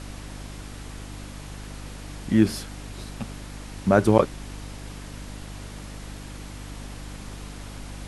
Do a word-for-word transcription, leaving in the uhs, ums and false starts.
Isso. Mas o Rock